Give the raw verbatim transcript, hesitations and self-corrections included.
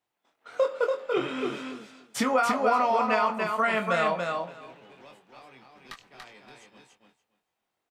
Two out, Two one out, on, on now for Fran Mel.